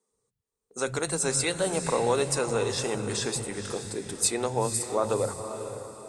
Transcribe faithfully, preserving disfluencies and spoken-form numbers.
Закрите засідання проводиться за рішенням більшості від конституційного складу Верховної Ради.